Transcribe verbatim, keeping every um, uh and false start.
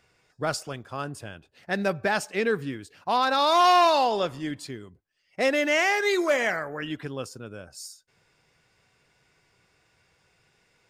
wrestling content and the best interviews on all of YouTube and in anywhere where you can listen to this.